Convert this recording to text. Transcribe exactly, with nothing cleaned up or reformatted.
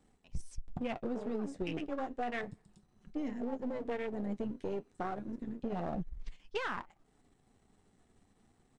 Nice. Yeah, it was really sweet. I think it went better. Yeah, it went, it went better than I think Gabe thought it was going to go. Yeah. Yeah.